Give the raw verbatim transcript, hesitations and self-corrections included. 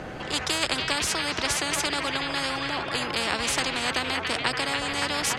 y que en caso de presencia de una columna de humo eh, avisar inmediatamente a Carabineros